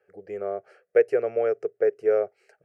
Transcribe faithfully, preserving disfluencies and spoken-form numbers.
година, Петя на моята Петя,